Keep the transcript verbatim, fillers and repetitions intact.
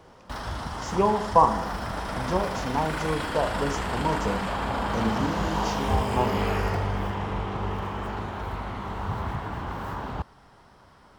Xiao Fang, George Nigel Douglas promoter, and Lee Chiang Meng.